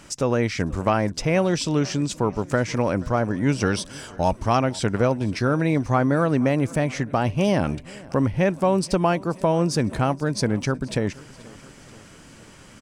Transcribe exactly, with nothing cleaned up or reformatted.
Installation provide tailored solutions for professional and private users. All products are developed in Germany and primarily manufactured by hand, from headphones to microphones and conference and interpretation.